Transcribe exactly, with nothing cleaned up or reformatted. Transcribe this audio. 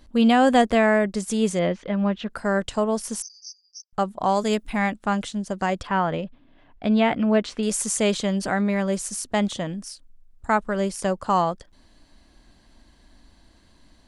We know that there are diseases in which occur total cessation of all the apparent functions of vitality, and yet in which these cessations are merely suspensions, properly so called.